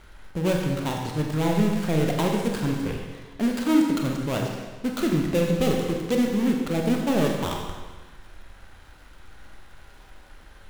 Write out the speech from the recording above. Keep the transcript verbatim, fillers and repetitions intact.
The working classes were driving trade out of the country, and the consequence was we couldn't build a boat which didn't leak like an oil pump.